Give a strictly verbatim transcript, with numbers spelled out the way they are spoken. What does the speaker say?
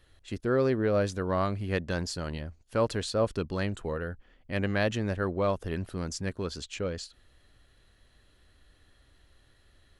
She thoroughly realized the wrong he had done Sonia, felt herself to blame toward her, and imagined that her wealth had influenced Nicholas's choice.